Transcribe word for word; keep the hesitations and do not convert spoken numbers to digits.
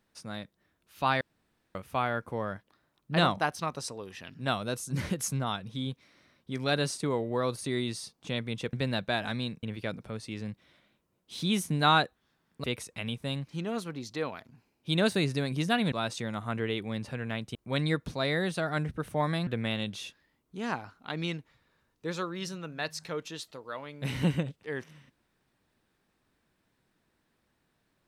night. Fire, fire core. No, that's not the solution. No, that's it's not. He he led us to a World Series championship. Been that bad. I mean, if you got in the postseason, he's not fix anything. He knows what he's doing. He knows what he's doing. He's not even last year in one hundred eight wins, one hundred nineteen. When your players are underperforming, to manage. Yeah, I mean, there's a reason the Mets coach is throwing or